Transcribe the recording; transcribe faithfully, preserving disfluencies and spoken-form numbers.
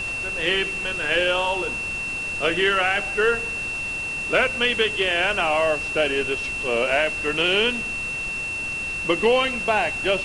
and heaven and hell and a hereafter. Let me begin our study this uh, afternoon by going back just